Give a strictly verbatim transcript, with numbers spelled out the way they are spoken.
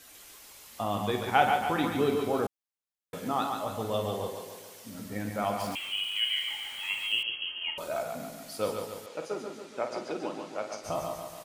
Um, they've had pretty good quarterbacks, but not of the level of you know, Dan Fouts. Like that. So that's a that's a good one. That's tough.